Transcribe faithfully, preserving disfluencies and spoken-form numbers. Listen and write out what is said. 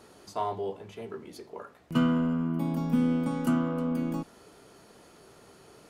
ensemble and chamber music work.